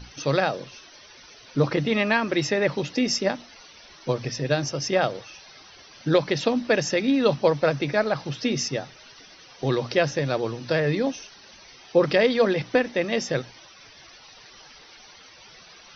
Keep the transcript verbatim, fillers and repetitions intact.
consolados. Los que tienen hambre y sed de justicia, porque serán saciados. Los que son perseguidos por practicar la justicia, o los que hacen la voluntad de Dios, porque a ellos les pertenece el